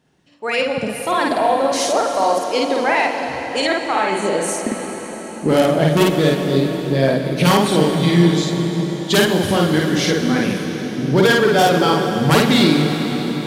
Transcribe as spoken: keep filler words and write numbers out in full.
We're able to fund all those shortfalls, indirect enterprises. Well, I think that the, that the council used general fund membership money, whatever that amount might be,